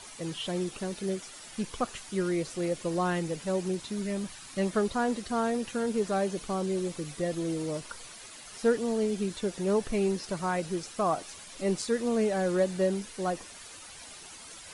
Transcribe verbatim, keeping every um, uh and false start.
and shiny countenance, he plucked furiously at the line that held me to him, and from time to time turned his eyes upon me with a deadly look. Certainly he took no pains to hide his thoughts, and certainly I read them like